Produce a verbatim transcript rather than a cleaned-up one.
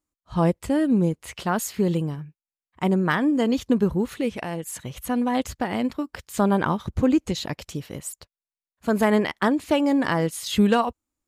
Heute mit Klaus Fürlinger, einem Mann, der nicht nur beruflich als Rechtsanwalt beeindruckt, sondern auch politisch aktiv ist. Von seinen Anfängen als Schüler